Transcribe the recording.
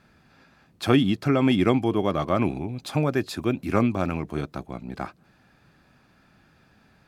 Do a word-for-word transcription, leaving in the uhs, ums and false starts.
저희 이탈남의 이런 보도가 나간 후 청와대 측은 이런 반응을 보였다고 합니다.